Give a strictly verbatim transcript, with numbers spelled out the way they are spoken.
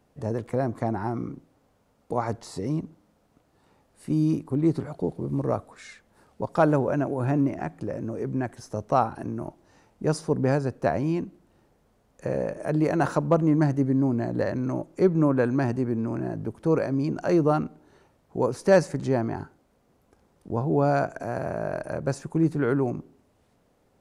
هذا الكلام كان عام واحد وتسعين في كلية الحقوق بمراكش، وقال له أنا أهنئك لأنه ابنك استطاع أنه يصفر بهذا التعيين. آه قال لي أنا خبرني المهدي بن نونة، لأنه ابنه للمهدي بن نونة الدكتور أمين أيضا هو أستاذ في الجامعة، وهو آه بس في كلية العلوم،